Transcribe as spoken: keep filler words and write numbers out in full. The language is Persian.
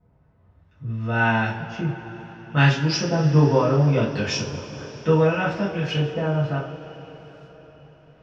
و مجبور شدم دوباره اون یادداشت رو بخونم. دوباره رفتم رفرش کردم